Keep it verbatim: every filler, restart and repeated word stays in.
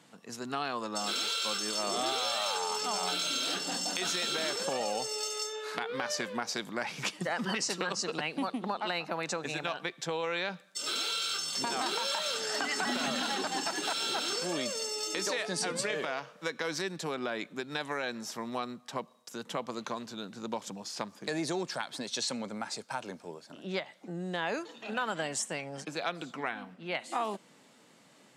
Is the Nile the largest body? Oh. Ah. Is it therefore that massive, massive lake? That massive, massive lake. What, what lake are we talking about? Is it about? Not Victoria? No. Is it a river that goes into a lake that never ends from one top, the top of the continent to the bottom, or something? Are these all traps and it's just someone with a massive paddling pool or something? Yeah, no, none of those things. Is it underground? Yes. Oh.